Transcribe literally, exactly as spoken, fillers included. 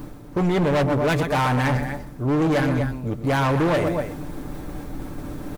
พรุ่งนี้บอกว่าหยุดราชการนะรู้หรือยังหยุดยาวด้วย